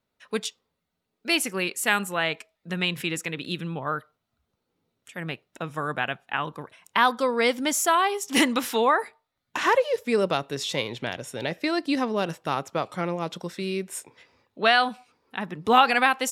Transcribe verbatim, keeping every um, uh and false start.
which basically sounds like the main feed is going to be even more, trying to make a verb out of algor- algorithmicized than before. How do you feel about this change, Madison? I feel like you have a lot of thoughts about chronological feeds. Well, I've been blogging about this